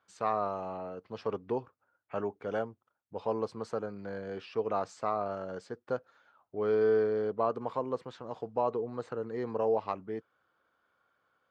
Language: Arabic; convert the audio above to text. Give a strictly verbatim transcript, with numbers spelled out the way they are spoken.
الساعة اتناشر الظهر. حلو الكلام. بخلص مثلا الشغل على الساعة ستة، وبعد ما اخلص مثلا اخد بعض اقوم مثلا ايه مروح على البيت.